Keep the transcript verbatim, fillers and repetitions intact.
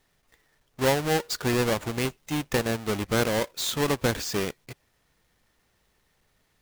L'uomo scriveva fumetti tenendoli però solo per sé